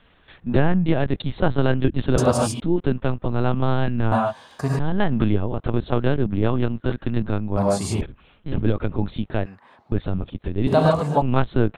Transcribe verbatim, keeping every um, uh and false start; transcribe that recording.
Dan dia ada kisah selanjutnya selepas itu tentang pengalaman uh, kenalan beliau atau saudara beliau yang terkena gangguan sihir. Yang beliau akan kongsikan bersama kita. Jadi dalam masa